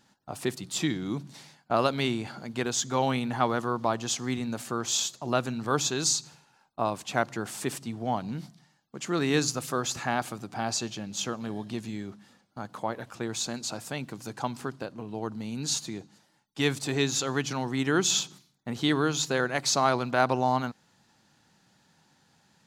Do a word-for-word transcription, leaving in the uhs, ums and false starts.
uh, fifty-two. Uh, let me get us going, however, by just reading the first eleven verses of chapter fifty-one, which really is the first half of the passage and certainly will give you uh, quite a clear sense, I think, of the comfort that the Lord means to give to his original readers and hearers there in exile in Babylon.